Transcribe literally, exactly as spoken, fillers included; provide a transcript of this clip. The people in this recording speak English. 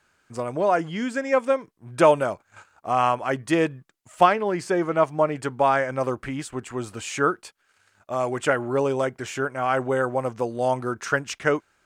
on them. Will I use any of them? Don't know. Um, I did finally save enough money to buy another piece, which was the shirt, uh, which I really like the shirt. Now I wear one of the longer trench coat